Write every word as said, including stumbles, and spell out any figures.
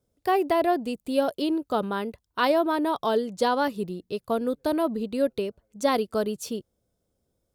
ଅଲ୍-କାଏଦାର ଦ୍ୱିତୀୟ in command Ayman all-Zawahiri ଏକ ନୂତନ ଭିଡିଓ ଟେପ୍ ଜାରି କରିଛି ।